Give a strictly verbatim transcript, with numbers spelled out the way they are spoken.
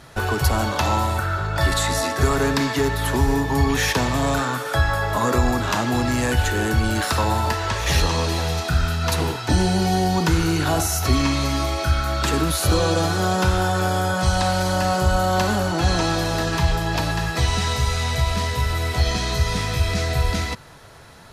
و تنها یه چیزی داره میگه تو گوشم، آره اون همونیه که میخوام. شاید تو اونی هستی که دوست دارم.